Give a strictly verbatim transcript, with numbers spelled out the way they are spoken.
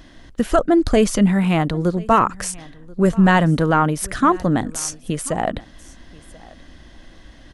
The footman placed in her hand a little box with Madame Delaunay's compliments, he said.